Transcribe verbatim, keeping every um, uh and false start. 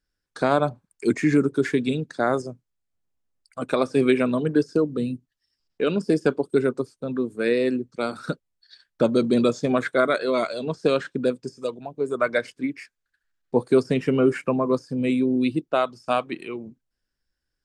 Cara, eu te juro que eu cheguei em casa, aquela cerveja não me desceu bem. Eu não sei se é porque eu já tô ficando velho pra tá bebendo assim, mas, cara, eu, eu não sei, eu acho que deve ter sido alguma coisa da gastrite, porque eu senti meu estômago assim meio irritado, sabe? Eu